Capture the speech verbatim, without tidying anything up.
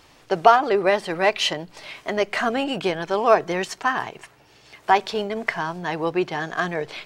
the bodily resurrection, and the coming again of the Lord. There's five. Thy kingdom come, thy will be done on earth.